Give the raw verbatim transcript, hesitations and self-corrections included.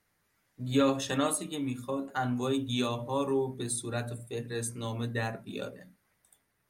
گیاهشناسی که میخواد انواع گیاها رو به صورت فهرست نامه در بیاره